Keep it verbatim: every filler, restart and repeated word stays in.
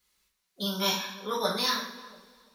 因为如果那样